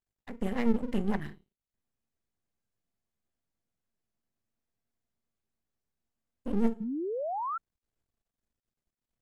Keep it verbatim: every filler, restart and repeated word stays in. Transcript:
Tiếng Anh cũng tính à? Tiếng Nhật.